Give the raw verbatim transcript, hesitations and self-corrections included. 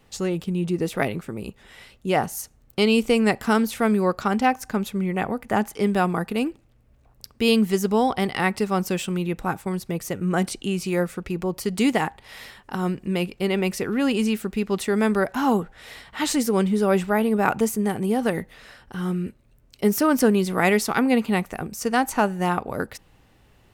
Ashley, can you do this writing for me? Yes. Anything that comes from your contacts, comes from your network, that's inbound marketing. Being visible and active on social media platforms makes it much easier for people to do that. Um, make, and it makes it really easy for people to remember, oh, Ashley's the one who's always writing about this and that and the other. Um, and so-and-so needs a writer, so I'm going to connect them. So that's how that works.